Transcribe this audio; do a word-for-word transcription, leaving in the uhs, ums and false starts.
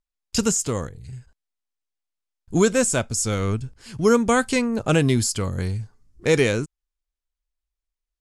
to the story. With this episode, we're embarking on a new story. It is